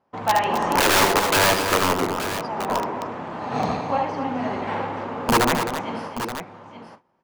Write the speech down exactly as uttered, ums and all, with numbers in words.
Paraíso. ¿Cuál es su número de teléfono?